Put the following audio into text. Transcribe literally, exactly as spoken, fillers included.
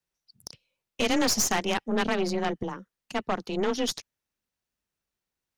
Era necessària una revisió del pla, que aporti nous instruments